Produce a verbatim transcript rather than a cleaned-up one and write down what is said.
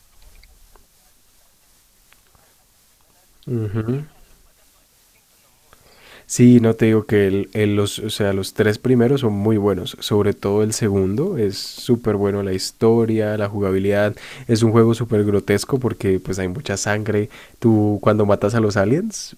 Ujú. Sí, no te digo que el, el- los, o sea, los tres primeros son muy buenos, sobre todo el segundo es súper bueno, la historia, la jugabilidad, es un juego súper grotesco porque pues hay mucha sangre, tú cuando matas a los aliens